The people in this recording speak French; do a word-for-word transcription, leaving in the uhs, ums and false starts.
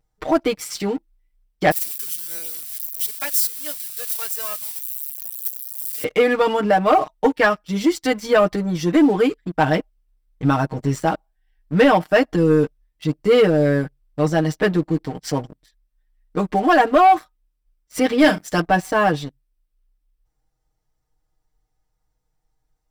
protection. Il y a... J'ai pas de souvenir de deux trois heures avant. Et le moment de la mort, aucun. J'ai juste dit à Anthony, je vais mourir, il paraît. Il m'a raconté ça. Mais en fait, euh, j'étais euh, dans un espèce de coton, sans doute. Donc pour moi, la mort, c'est rien, c'est un passage.